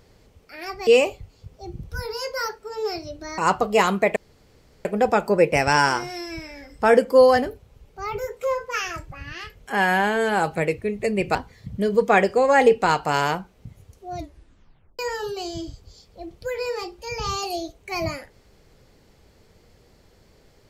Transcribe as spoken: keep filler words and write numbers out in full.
ఏ పాపకి ఆమె పెట్టకుండా పక్కో పెట్టావా? పడుకో అను. పడుకుంటుంది పా. నువ్వు పడుకోవాలి పాప.